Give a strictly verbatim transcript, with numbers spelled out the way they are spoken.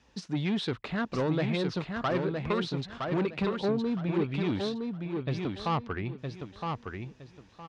is the use of capital in the hands of private persons when it can only be of use as the property as the property as the